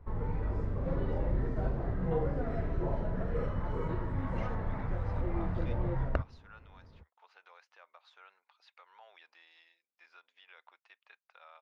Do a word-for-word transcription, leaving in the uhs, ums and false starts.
Barcelone, ouais, si tu me conseilles de rester à Barcelone principalement, ou il y a des, des autres villes à côté, peut-être à